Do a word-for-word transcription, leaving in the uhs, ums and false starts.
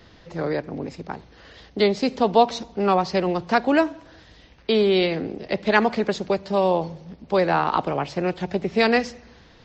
este gobierno municipal. Yo insisto, Vox no va a ser un obstáculo y esperamos que el presupuesto pueda aprobarse. Nuestras peticiones